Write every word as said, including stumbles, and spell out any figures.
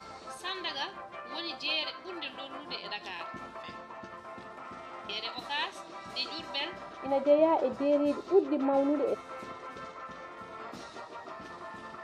Sandaga woni jeere ɓurde dollude e Dakar. Jeere Okas de Diourbel ina jeeya e jeeriɗi ɓurɗi mawnude e